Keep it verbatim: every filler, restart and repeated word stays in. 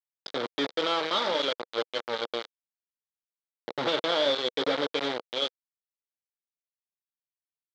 ¿Sentiste nada más o la expresión? Es que ya me tengo